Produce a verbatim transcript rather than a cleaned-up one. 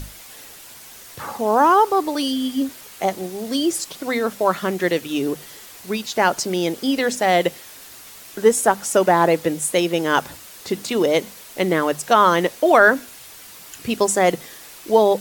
probably at least three or four hundred of you reached out to me and either said, this sucks so bad, I've been saving up to do it, and now it's gone. Or people said, well,